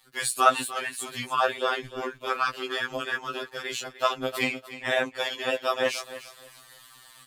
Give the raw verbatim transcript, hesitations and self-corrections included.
પિસ્તાલીસ મિનિટ સુધી મારી લાઈન હોલ્ડ પર રાખીને મને મદદ કરી શકતા નથી એમ કહીને તમે